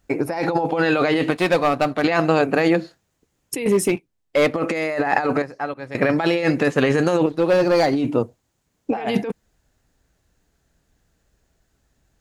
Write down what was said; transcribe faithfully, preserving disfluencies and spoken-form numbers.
¿Sabes cómo ponen los gallos pechitos cuando están peleando entre ellos? Sí, sí, sí. Es porque la- a lo que, a lo que se creen valientes se le dicen, no, tú tú que te crees gallito. ¿Sabes? Gallito.